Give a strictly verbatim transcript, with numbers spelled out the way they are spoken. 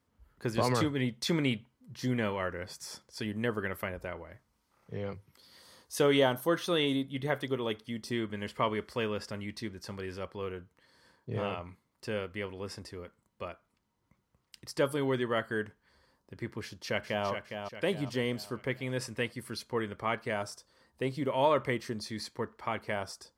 Because there's Bummer. too many too many Juno artists, so you're never going to find it that way. Yeah. So yeah, unfortunately, you'd have to go to like YouTube, and there's probably a playlist on YouTube that somebody's uploaded yeah. um, to be able to listen to it. But it's definitely a worthy record that people should check should out. Check out. Check thank out, you, James, for picking this, and thank you for supporting the podcast. Thank you to all our patrons who support the podcast